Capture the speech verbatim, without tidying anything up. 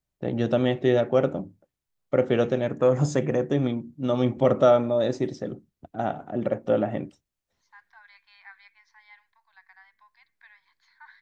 Yo también estoy de acuerdo. Prefiero tener todos los secretos y me- no me importa no decírselo a- al resto de la gente. Exacto, habría que, habría que ensayar un poco la cara de póker, pero ya está.